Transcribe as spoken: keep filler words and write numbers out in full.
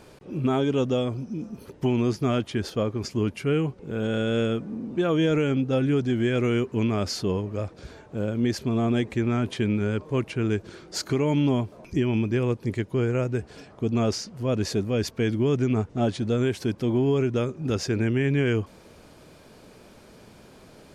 Nagrada puno znači u svakom slučaju. E, ja vjerujem da ljudi vjeruju u nas ovoga. E, mi smo na neki način počeli skromno. Imamo djelatnike koji rade kod nas dvadeset do dvadeset pet godina. Znači da nešto i to govori, da, da se ne mijenjaju.